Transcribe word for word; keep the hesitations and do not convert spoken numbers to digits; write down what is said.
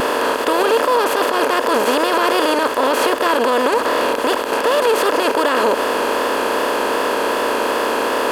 टोलीको असफलताको जिम्मेवारी लिन अस्वीकार गर्नु निकै रिस उठ्ने कुरा हो।